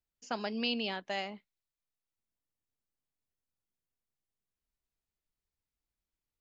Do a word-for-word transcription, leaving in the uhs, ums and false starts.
समझ में ही नहीं आता है।